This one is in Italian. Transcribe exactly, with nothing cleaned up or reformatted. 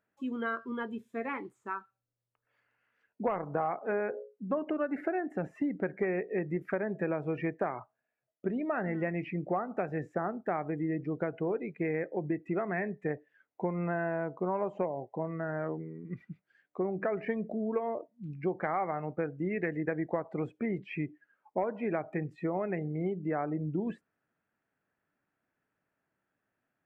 una, una differenza? Guarda, eh, noto una differenza sì, perché è differente la società. Prima, negli anni cinquanta sessanta, avevi dei giocatori che obiettivamente con, eh, con- non lo so, con, eh, un- con un calcio in culo giocavano, per dire, gli davi quattro spicci. Oggi l'attenzione, i media, l'industria